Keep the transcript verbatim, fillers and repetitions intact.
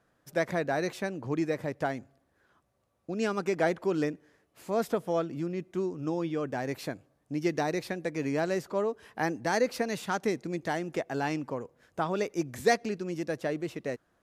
দেখায় ডাইরেকশন, ঘড়ি দেখায় টাইম। উনি আমাকে গাইড করলেন, first of all you need to know your direction. নিজের ডাইরেকশনটাকে রিয়ালাইজ করো অ্যান্ড ডাইরেকশনের সাথে তুমি টাইমকে অ্যালাইন করো, তাহলে এক্স্যাক্টলি তুমি যেটা চাইবে সেটা